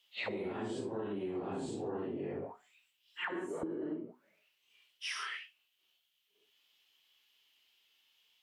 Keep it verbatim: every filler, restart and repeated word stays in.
I'm supporting you. I'm supporting you.